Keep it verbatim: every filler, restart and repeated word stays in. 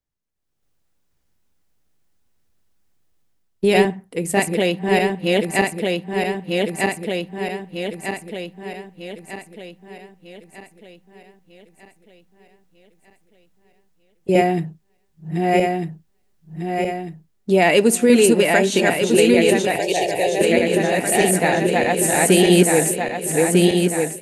Yeah, exactly. Yeah, exactly. Yeah, exactly. Yeah, exactly. Yeah, exactly. Yeah, exactly. Yeah, yeah, yeah. Yeah, it was really refreshing. It was really refreshing. Seeing that, seeing